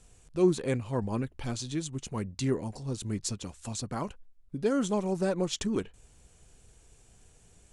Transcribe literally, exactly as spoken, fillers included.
Those enharmonic passages which my dear uncle has made such a fuss about, there is not all that much to it.